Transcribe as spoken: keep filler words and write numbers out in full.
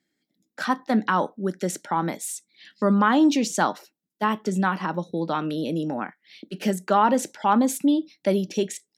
Cut them out with this promise. Remind yourself, that does not have a hold on me anymore, because God has promised me that He takes